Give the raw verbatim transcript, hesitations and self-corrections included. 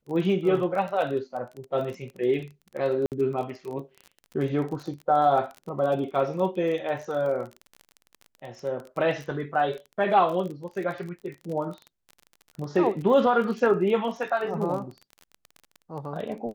Hoje em dia eu dou graças a Deus, cara, por estar nesse emprego. Graças a Deus me abençoou. Hoje em dia eu consigo estar trabalhando de casa, não ter essa, essa pressa também para ir pegar ônibus. Você gasta muito tempo com ônibus. Você, não. Duas horas do seu dia você tá nesse uhum. ônibus. Uhum. Aí é